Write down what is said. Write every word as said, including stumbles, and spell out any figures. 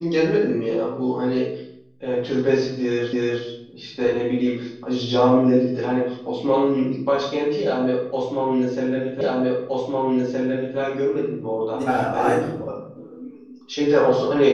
Gelmedin mi ya? Bu hani e, türbesidir, işte ne bileyim camileridir. Hani Osmanlı'nın ilk başkenti ya, hani Osmanlı'nın eserlerini falan görmedin mi orada? Ya Yani aynen. şeyde Os- hani